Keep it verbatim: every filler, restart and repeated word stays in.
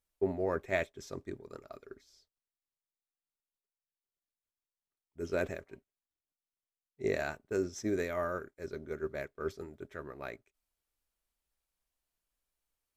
more attached to some people than others. Does that have to, yeah, does who they are as a good or bad person determine, like,